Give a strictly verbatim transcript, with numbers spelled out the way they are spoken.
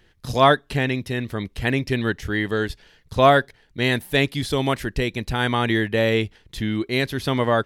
Clark Kennington from Kennington Retrievers. Clark, man, thank you so much for taking time out of your day to answer some of our